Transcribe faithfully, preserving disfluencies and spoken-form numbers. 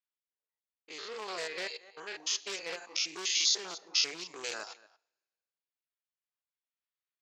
Edonola ere, honek guztiak erakutsi du sistema huts egin duela.